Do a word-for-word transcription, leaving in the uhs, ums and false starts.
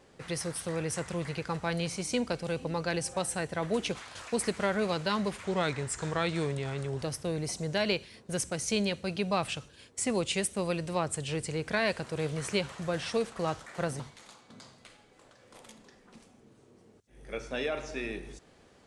Присутствовали сотрудники компании «Сисим», которые помогали спасать рабочих после прорыва дамбы в Курагинском районе. Они удостоились медалей за спасение погибавших. Всего чествовали двадцать жителей края, которые внесли большой вклад в развитие. Красноярцы